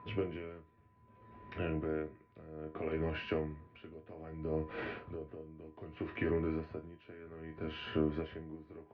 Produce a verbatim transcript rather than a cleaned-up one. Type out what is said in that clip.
też będzie jakby kolejnością przygotowań do, do, do, do końcówki rundy zasadniczej, no i też w zasięgu wzroku